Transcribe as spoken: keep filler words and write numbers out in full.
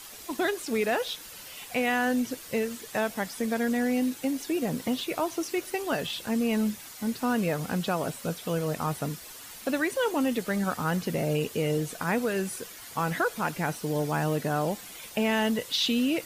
learned Swedish and is a practicing veterinarian in Sweden. And she also speaks English. I mean, I'm telling you, I'm jealous. That's really, really awesome. But the reason I wanted to bring her on today is I was on her podcast a little while ago, and she